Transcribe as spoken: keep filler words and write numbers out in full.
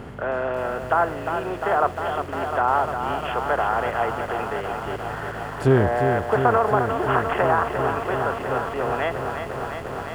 eh, dà il limite alla possibilità di scioperare ai dipendenti. Sì, eh, sì, questa sì, normativa sì, ha creato sì, in questa situazione